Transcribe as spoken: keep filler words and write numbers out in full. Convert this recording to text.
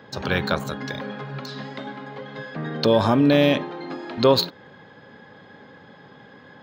Spray कर सकते हैं। तो हमने दोस्त